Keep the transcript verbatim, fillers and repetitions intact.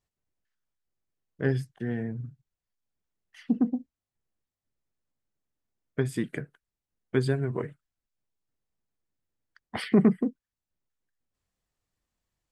Este, pues sí, Kat, pues ya me voy.